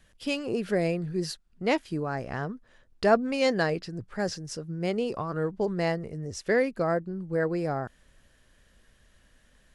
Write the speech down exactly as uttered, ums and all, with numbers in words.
King Ivain, whose nephew I am, dubbed me a knight in the presence of many honourable men in this very garden where we are.